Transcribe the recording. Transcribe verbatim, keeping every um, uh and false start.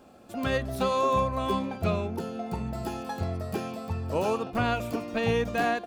Made so long ago. Oh, the price was paid that